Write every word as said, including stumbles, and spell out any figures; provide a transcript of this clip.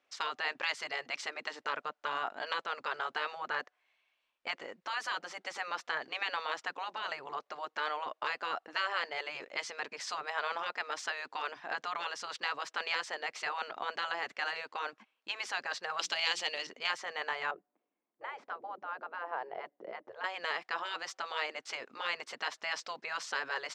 Yhdysvaltojen presidentiksi ja mitä se tarkoittaa Naton kannalta ja muuta. Et, et toisaalta sitten semmoista nimenomaan sitä globaaliulottuvuutta on ollut aika vähän, eli esimerkiksi Suomihan on hakemassa Y K:n turvallisuusneuvoston jäseneksi ja on, on tällä hetkellä Y K:n ihmisoikeusneuvoston jäsen, jäsenenä ja näistä on puhuttu aika vähän, että et lähinnä ehkä Haavisto mainitsi, mainitsi tästä ja Stubb jossain välissä.